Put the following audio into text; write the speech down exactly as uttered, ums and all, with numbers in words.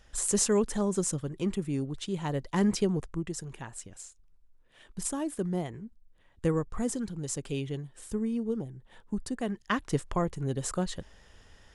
Cicero tells us of an interview which he had at Antium with Brutus and Cassius. Besides the men, there were present on this occasion three women who took an active part in the discussion.